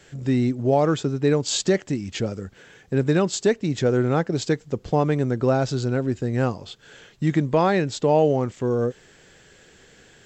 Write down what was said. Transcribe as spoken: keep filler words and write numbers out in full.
the water so that they don't stick to each other. And if they don't stick to each other, they're not going to stick to the plumbing and the glasses and everything else. You can buy and install one for